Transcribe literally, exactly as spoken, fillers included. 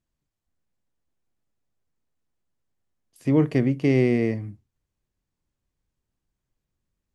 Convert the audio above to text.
Sí, porque vi que,